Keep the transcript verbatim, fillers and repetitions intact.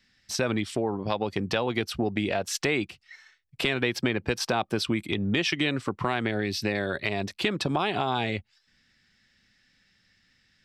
seventy-four Republican delegates will be at stake. Candidates made a pit stop this week in Michigan for primaries there. And Kim, to my eye,